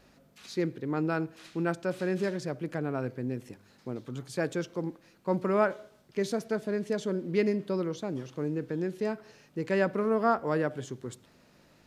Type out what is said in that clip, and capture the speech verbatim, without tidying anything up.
Siempre mandan unas transferencias que se aplican a la dependencia. Bueno, pues lo que se ha hecho es comprobar que esas transferencias son, vienen todos los años, con independencia de que haya prórroga o haya presupuesto.